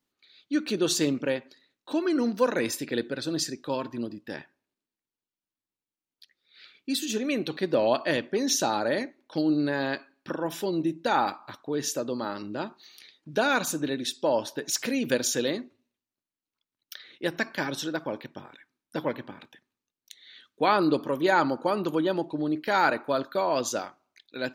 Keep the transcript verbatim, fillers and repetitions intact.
Io chiedo sempre, come non vorresti che le persone si ricordino di te? Il suggerimento che do è pensare con profondità a questa domanda, darsi delle risposte, scriversele e attaccarcele da qualche parte, da qualche parte. Quando proviamo, quando vogliamo comunicare qualcosa